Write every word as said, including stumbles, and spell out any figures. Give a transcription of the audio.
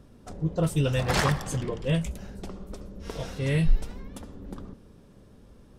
putar filmnya itu sebelumnya. Oke.